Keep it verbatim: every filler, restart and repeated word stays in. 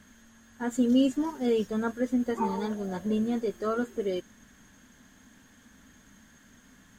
Asimismo, edita una presentación en algunas líneas de todos los periódicos.